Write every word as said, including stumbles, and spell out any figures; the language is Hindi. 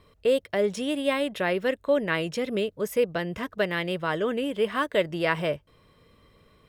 एक अल्जीरियाई ड्राइवर को नाइजर में उसे बंधक बनाने वालों ने रिहा कर दिया है।